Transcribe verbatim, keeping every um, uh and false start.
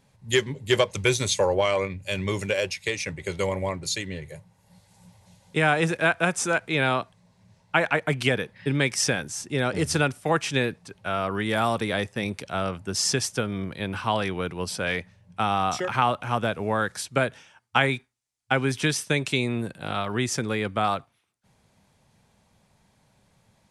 give give up the business for a while and, and move into education because no one wanted to see me again. Yeah, is, uh, that's, uh, you know, I, I, I get it. It makes sense. You know, mm-hmm. It's an unfortunate uh, reality, I think, of the system in Hollywood, we'll say, uh, sure. how, how that works. But I I was just thinking uh, recently about